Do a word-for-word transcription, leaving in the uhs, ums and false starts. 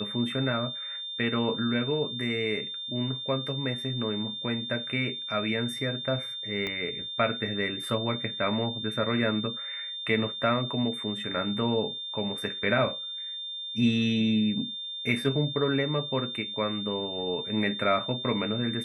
funcionaba, pero luego de unos cuantos meses nos dimos cuenta que habían ciertas eh, partes del software que estábamos desarrollando que no estaban como funcionando como se esperaba. Y eso es un problema porque cuando en el trabajo, por lo menos del